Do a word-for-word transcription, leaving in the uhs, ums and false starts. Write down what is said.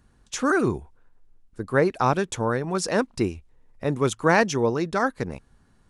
True. The great auditorium was empty and was gradually darkening.